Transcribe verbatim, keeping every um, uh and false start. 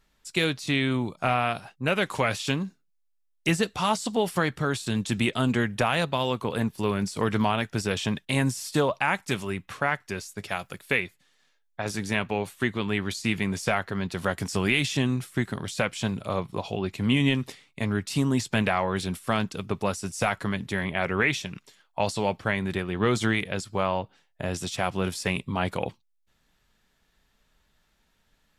Let's go to uh, another question. Is it possible for a person to be under diabolical influence or demonic possession and still actively practice the Catholic faith? As example, frequently receiving the sacrament of reconciliation, frequent reception of the Holy Communion, and routinely spend hours in front of the Blessed Sacrament during adoration, also while praying the daily rosary, as well as the chaplet of Saint Michael.